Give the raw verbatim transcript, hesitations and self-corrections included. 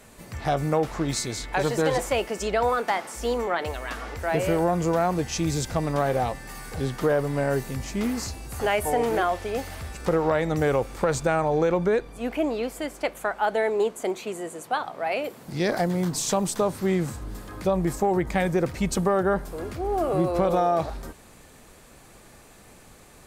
have no creases. I was just going to say, because you don't want that seam running around, right? If it runs around, the cheese is coming right out. Just grab American cheese. It's nice and melty. Just put it right in the middle. Press down a little bit. You can use this tip for other meats and cheeses as well, right? Yeah, I mean, some stuff we've done before. We kind of did a pizza burger. Ooh. We put uh,